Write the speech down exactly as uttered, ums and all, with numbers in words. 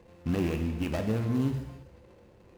nejen divadelních,